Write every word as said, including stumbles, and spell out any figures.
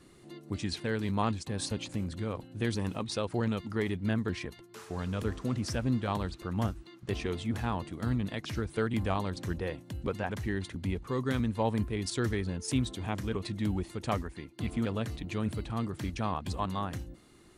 which is fairly modest as such things go. There's an upsell for an upgraded membership, for another twenty-seven dollars per month, that shows you how to earn an extra thirty dollars per day. But that appears to be a program involving paid surveys and seems to have little to do with photography. If you elect to join Photography Jobs Online,